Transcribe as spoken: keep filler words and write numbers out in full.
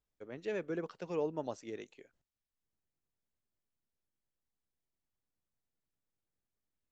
bence ve böyle bir kategori olmaması gerekiyor.